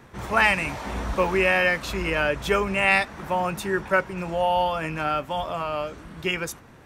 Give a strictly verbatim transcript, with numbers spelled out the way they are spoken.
planning, but we had actually uh, Joe Nat volunteer prepping the wall and uh, uh, gave us